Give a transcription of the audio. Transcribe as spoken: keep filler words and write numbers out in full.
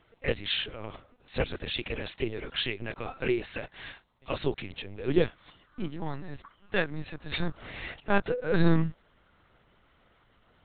ez is a szerzetesi keresztény örökségnek a része a szókincsünkbe, ugye? Így van, ez természetesen. Hát... Öm...